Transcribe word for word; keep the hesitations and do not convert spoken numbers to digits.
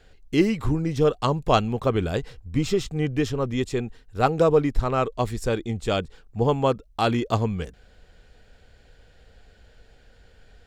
এই ঘূর্ণিঝড় আম্পান মোকাবেলায় বিশেষ নির্দেশনা দিয়েছেন রাঙ্গাবালী থানার অফিসার ইনচার্জ মোহাম্মদ আলী আহম্মেদ